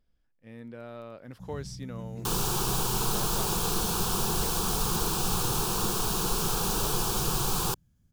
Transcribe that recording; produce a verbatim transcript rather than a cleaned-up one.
And uh, and of course, you know.